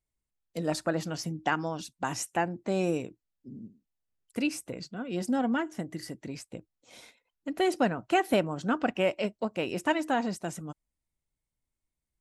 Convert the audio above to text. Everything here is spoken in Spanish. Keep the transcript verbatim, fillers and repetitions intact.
en las cuales nos sintamos bastante tristes, ¿no? Y es normal sentirse triste. Entonces, bueno, ¿qué hacemos, no? Porque, eh, ok, están todas estas emociones.